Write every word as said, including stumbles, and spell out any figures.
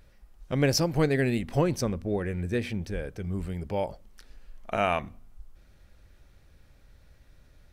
I mean, at some point they're going to need points on the board in addition to, to moving the ball. Um,